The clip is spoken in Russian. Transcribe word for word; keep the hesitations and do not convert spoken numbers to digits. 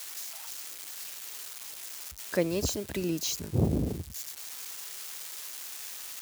конечно прилично